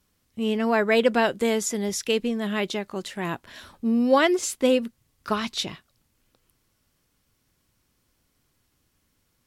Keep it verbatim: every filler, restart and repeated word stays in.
You know, I write about this in Escaping the Hijackal Trap. Once they've got you,